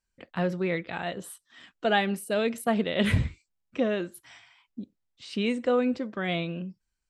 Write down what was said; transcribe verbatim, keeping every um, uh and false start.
I was weird, guys, but I'm so excited because she's going to bring